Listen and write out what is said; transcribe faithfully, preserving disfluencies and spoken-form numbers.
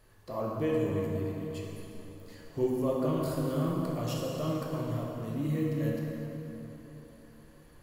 տարբեր հորիքների միջև։ Հովվական խնամք աշխատանք անհատների հետ այդ